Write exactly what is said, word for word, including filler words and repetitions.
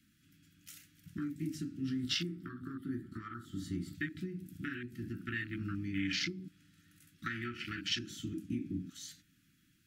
Pizza po žiči od gotovih kora su se ispekli, verujte da predivno mirišu, a još lepšeg su i ukus.